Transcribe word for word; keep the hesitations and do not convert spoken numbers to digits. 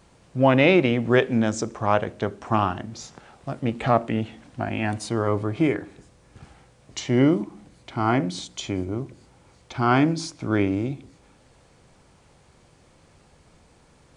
one eighty written as a product of primes. Let me copy my answer over here. two times two times three